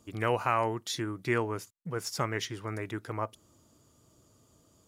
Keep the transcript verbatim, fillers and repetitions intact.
you know how to deal with, with some issues when they do come up.